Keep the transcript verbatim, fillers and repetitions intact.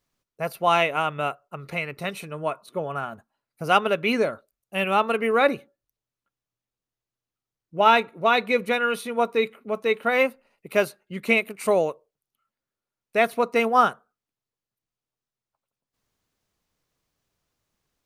That's why I'm uh, I'm paying attention to what's going on, because I'm going to be there and I'm going to be ready. Why why give generously what they what they crave? Because you can't control it. That's what they want.